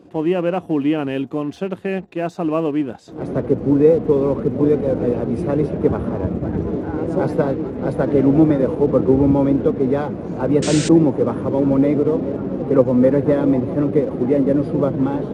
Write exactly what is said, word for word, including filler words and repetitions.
podía ver a Julián, el conserje que ha salvado vidas. Hasta que pude, todo lo que pude avisarles y que bajaran. Hasta, hasta que el humo me dejó, porque hubo un momento que ya había tanto humo que bajaba humo negro, que los bomberos ya me dijeron que Julián, ya no subas más,